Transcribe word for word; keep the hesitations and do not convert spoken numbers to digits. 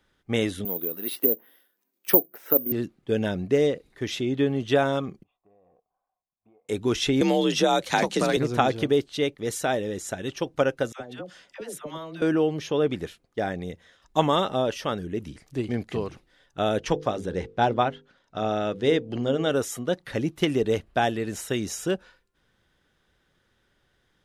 mezun oluyorlar. İşte çok kısa bir dönemde köşeyi döneceğim, ego şeyim olacak, herkes beni takip edecek vesaire vesaire. Çok para kazanacağım. Evet, zamanında öyle olmuş olabilir. Yani ama şu an öyle değil. Değil, mümkün doğru. Değil. Çok fazla rehber var ve bunların arasında kaliteli rehberlerin sayısı